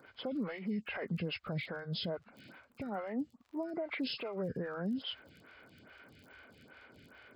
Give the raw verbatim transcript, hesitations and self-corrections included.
Suddenly he tightened his pressure and said, "Darling, why don't you still wear earrings?"